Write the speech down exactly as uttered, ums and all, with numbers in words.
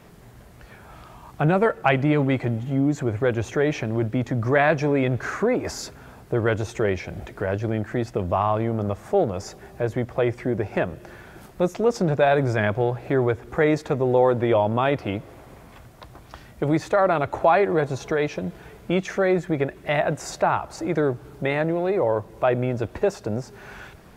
Another idea we could use with registration would be to gradually increase the registration, to gradually increase the volume and the fullness as we play through the hymn. Let's listen to that example here with Praise to the Lord the Almighty. If we start on a quiet registration, each phrase we can add stops, either manually or by means of pistons,